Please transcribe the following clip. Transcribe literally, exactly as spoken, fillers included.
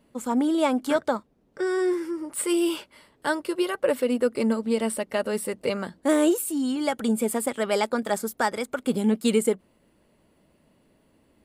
tu familia en Kioto. Mm, sí, aunque hubiera preferido que no hubiera sacado ese tema. Ay, sí, la princesa se rebela contra sus padres porque ya no quiere ser